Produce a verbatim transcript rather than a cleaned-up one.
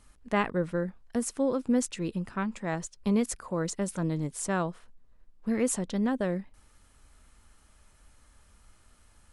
That river, as full of mystery and contrast in its course as London itself, where is such another?